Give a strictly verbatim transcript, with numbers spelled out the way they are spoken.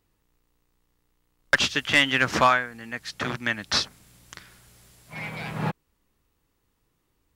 Watch the change of the fire in the next two minutes.